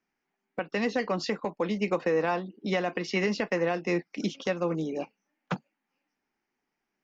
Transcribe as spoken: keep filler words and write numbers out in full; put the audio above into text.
Pertenece al Consejo Político Federal y a la Presidencia Federal de Izquierda Unida.